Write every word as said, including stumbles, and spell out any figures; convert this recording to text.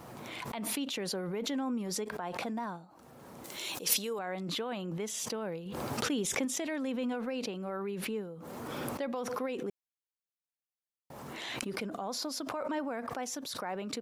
and features original music by Canal. If you are enjoying this story, please consider leaving a rating or a review. They're both greatly. You can also support my work by subscribing to